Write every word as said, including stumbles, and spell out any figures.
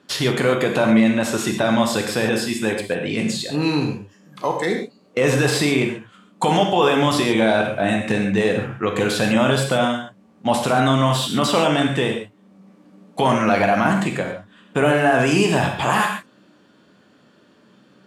Yo creo que también necesitamos exégesis de experiencia. Mm, ok. Es decir, ¿cómo podemos llegar a entender lo que el Señor está mostrándonos, no solamente con la gramática, pero en la vida práctica?